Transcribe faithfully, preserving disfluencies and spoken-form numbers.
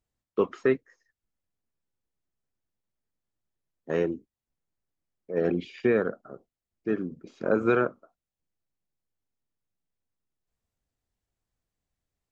توب ستة. حلو. الفرقة تلبس أزرق.